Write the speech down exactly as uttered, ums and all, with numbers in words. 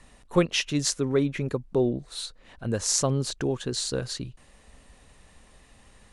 Quenched is the raging of bulls, and the sun's daughter Circe.